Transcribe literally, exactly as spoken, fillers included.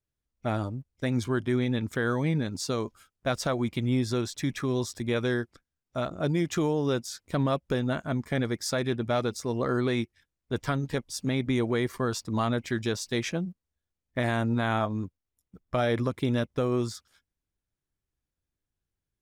um, things we're doing and farrowing. And so that's how we can use those two tools together. Uh, a new tool that's come up and I'm kind of excited about, it's a little early. The tongue tips may be a way for us to monitor gestation. And um, by looking at those,